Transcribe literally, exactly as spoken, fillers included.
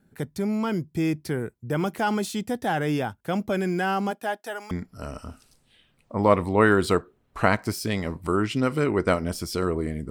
Katun man fetur da makamashi ta tarayya kamfanin na matatar uh, a lot of lawyers are practicing a version of it without necessarily any of the